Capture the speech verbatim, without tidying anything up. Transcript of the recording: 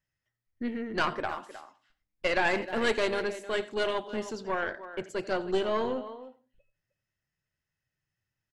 mm-hmm. knock it off. And I, like, I noticed, like, little places where it's, like, a little,